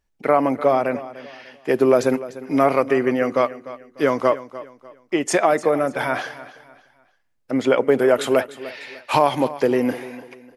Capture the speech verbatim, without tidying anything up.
draaman kaaren, tietynlaisen narratiivin, jonka, jonka itse aikoinaan tähän tämmöiselle opintojaksolle hahmottelin.